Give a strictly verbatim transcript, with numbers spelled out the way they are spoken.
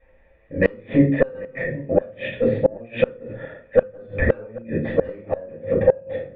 Nancy Turnick watched the small ship that was plowing its way out of the pot.